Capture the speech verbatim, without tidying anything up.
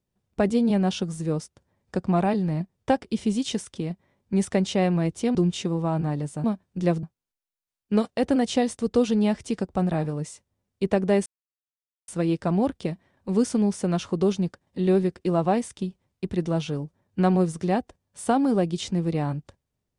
Падение наших звезд, как моральные, так и физические, нескончаемая тема вдумчивого анализа для в... Но это начальству тоже не ахти как понравилось. И тогда из своей каморки высунулся наш художник Левик Иловайский и предложил, на мой взгляд, самый логичный вариант.